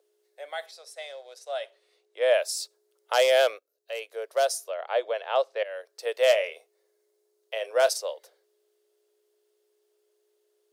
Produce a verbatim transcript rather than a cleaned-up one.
And Microsoft saying it was like, yes, I am a good wrestler. I went out there today and wrestled.